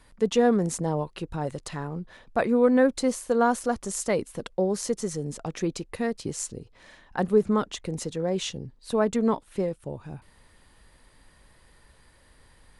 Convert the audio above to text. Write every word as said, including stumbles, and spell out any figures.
The Germans now occupy the town, but you will notice the last letter states that all citizens are treated courteously and with much consideration, so I do not fear for her.